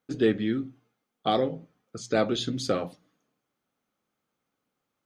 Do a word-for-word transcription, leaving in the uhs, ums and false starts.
After his debut, Otto established himself.